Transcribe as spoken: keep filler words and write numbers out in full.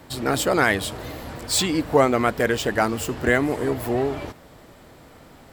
nacionais. Se e quando a matéria chegar no Supremo, eu vou